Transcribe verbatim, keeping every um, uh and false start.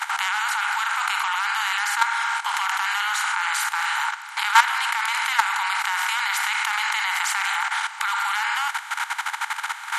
apegados al cuerpo que colgando del asa o portándolos a la espalda. Llevar únicamente la documentación estrictamente necesaria, procurando